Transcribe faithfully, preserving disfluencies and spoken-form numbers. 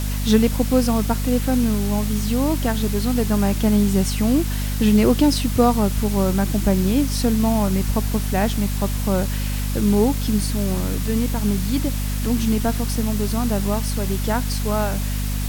Je les propose en, par téléphone ou en visio car j'ai besoin d'être dans ma canalisation. Je n'ai aucun support pour euh, m'accompagner, seulement euh, mes propres flashs, mes propres euh, mots qui me sont euh, donnés par mes guides. Donc je n'ai pas forcément besoin d'avoir soit des cartes, soit